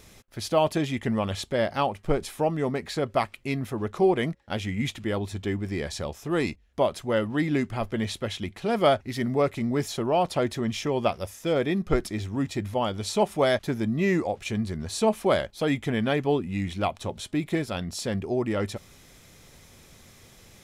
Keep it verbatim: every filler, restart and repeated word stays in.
For starters, you can run a spare output from your mixer back in for recording, as you used to be able to do with the S L three. But where Reloop have been especially clever is in working with Serato to ensure that the third input is routed via the software to the new options in the software, so you can enable use laptop speakers and send audio to